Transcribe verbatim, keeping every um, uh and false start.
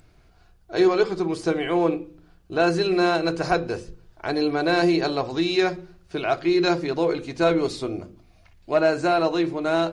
أيها الأخوة المستمعون، لا زلنا نتحدث عن المناهي اللفظية في العقيدة في ضوء الكتاب والسنة، ولا زال ضيفنا